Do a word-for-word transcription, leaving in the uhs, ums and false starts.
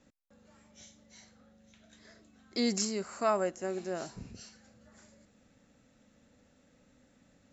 иди хавай тогда